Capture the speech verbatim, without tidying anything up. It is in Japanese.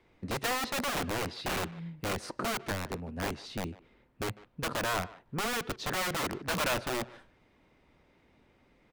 自転車ではないし、えー、スクーターでもないし、ね、だから前と違うルールだからその